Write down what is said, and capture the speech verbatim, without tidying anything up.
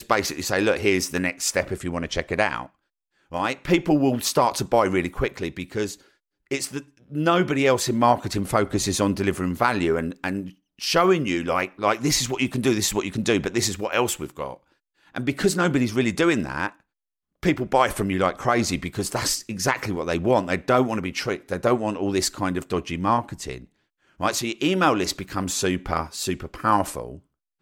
basically say, look, here's the next step if you want to check it out, right? People will start to buy really quickly because it's the nobody else in marketing focuses on delivering value and, and showing you like, like this is what you can do, this is what you can do, but this is what else we've got. And because nobody's really doing that, people buy from you like crazy because that's exactly what they want. They don't want to be tricked. They don't want all this kind of dodgy marketing, right? So your email list becomes super, super powerful.